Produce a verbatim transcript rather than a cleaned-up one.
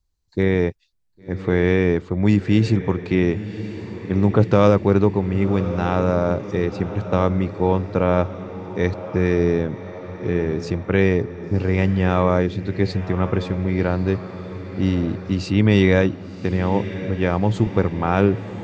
que, que fue, fue muy difícil porque él nunca estaba de acuerdo conmigo en nada, eh, siempre estaba en mi contra, este, eh, siempre me regañaba, yo siento que sentía una presión muy grande y, y sí, me llegué, a- teníamos, nos llevamos súper mal.